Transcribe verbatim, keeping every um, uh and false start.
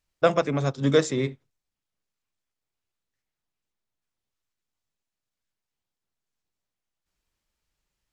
Dan empat lima satu juga sih.